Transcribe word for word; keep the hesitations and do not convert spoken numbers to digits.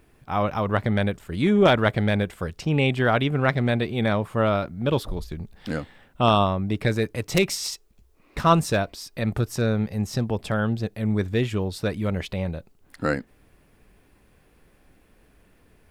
I would, I would recommend it for you. I'd recommend it for a teenager. I'd even recommend it, you know, for a middle school student. Yeah. Um, because it, it takes concepts and puts them in simple terms and, and with visuals so that you understand it. Right.